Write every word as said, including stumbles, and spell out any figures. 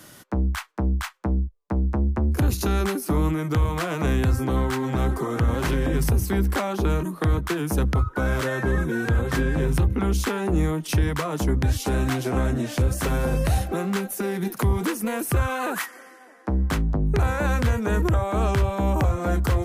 Краще не дзвони до мене, я знову на коражі. Всесвіт каже рухатися попереду віражі. Заплющені очі бачу більше, ніж раніше все. Мене це відкуди знесе. Мене не брало.